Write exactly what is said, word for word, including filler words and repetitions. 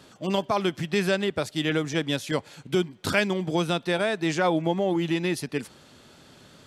On en parle depuis des années parce qu'il est l'objet, bien sûr, de très nombreux intérêts. Déjà, au moment où il est né, c'était le...